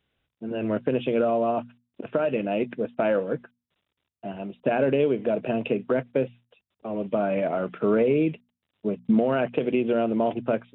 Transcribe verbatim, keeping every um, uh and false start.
And then we're finishing it all off the Friday night with fireworks. Um, Saturday, we've got a pancake breakfast, followed by our parade with more activities around the multiplex